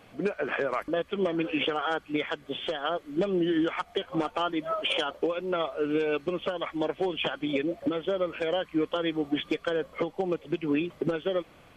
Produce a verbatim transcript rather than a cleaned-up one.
بناء الحراك. ما تم من إجراءات لحد الساعة لم يحقق مطالب الشعب، وأن بن صالح مرفوض شعبيا. ما زال الحراك يطالب باستقالة حكومة بدوي، ما زال